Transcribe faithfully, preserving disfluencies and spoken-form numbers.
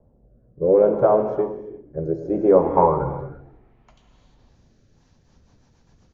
Moreland Township, and the City of Holland.